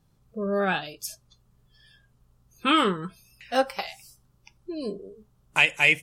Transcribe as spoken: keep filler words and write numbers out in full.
Right. Hmm. Okay. Hmm. I, I